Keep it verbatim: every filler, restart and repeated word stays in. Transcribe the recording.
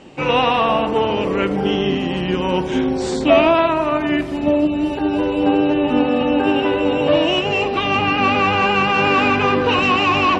Amore mio, sei tu. Canta,